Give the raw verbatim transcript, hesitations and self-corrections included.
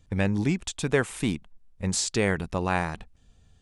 The men leaped to their feet and stared at the lad.